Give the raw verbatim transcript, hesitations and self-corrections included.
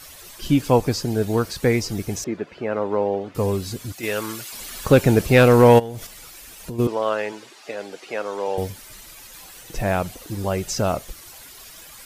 key focus in the workspace, and you can see the piano roll goes dim. Click in the piano roll, blue line, and the piano roll tab lights up.